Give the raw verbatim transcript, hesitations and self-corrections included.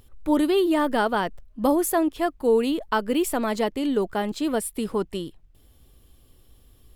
पूर्वी ह्या गावात बहुसंख्य कोळी आगरी समाजातील लोकांची वस्ती होती.